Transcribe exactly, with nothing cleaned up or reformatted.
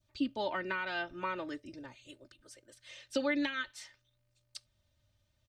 people are not a monolith, even I hate when people say this. So we're not